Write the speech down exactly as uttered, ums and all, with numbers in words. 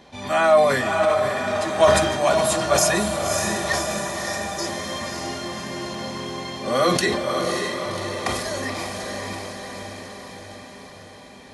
Ah ouais, tu crois que tout pourra nous surpasser? Ok.